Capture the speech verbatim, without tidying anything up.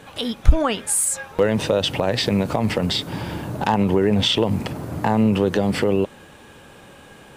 eight points. We're in first place in the conference and we're in a slump and we're going through a lot.